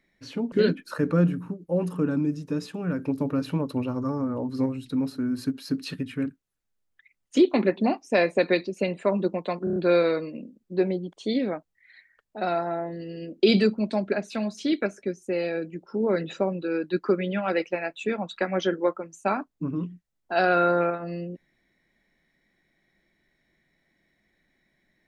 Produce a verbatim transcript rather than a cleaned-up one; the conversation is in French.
Que tu serais pas du coup entre la méditation et la contemplation dans ton jardin euh, en faisant justement ce, ce- ce petit rituel. Si, complètement. Ça, ça peut être, c'est une forme de, contem- de, de méditive euh, et de contemplation aussi, parce que c'est euh, du coup une forme de, de communion avec la nature. En tout cas, moi, je le vois comme ça. Mhm. Euh,